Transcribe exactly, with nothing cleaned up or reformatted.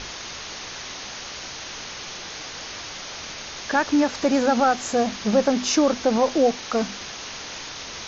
как мне авторизоваться в этом чертово okko